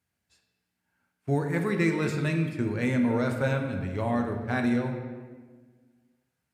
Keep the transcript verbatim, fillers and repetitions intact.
For everyday listening to A M or F M in the yard or patio,